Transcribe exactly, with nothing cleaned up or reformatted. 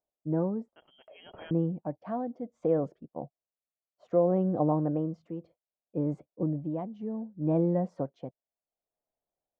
Nose and Honey are talented salespeople. Strolling along the main street is Un viaggio nella società.